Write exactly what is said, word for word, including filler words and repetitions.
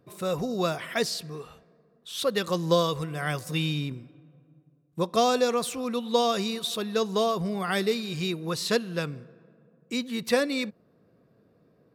فهو حسبه صدق الله العظيم. وقال رسول الله صلى الله عليه وسلم اجتنب